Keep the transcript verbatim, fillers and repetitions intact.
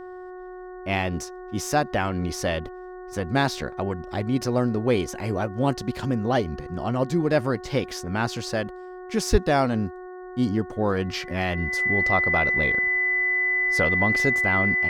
And he sat down and he said, he said, Master, I would, I need to learn the ways. I, I want to become enlightened, and, and I'll do whatever it takes. And the master said, just sit down and eat your porridge, and we'll talk about it later. So the monk sits down, and